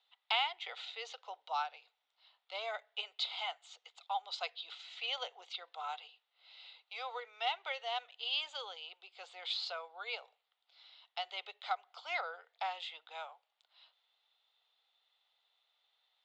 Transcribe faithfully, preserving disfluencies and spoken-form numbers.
and your physical body. They are intense. It's almost like you feel it with your body. You remember them easily because they're so real, and they become clearer as you go.